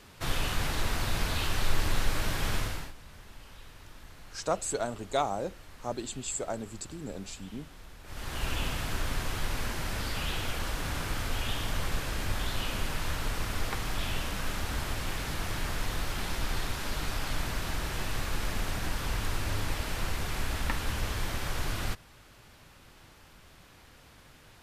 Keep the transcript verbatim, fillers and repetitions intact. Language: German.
Statt für ein Regal habe ich mich für eine Vitrine entschieden.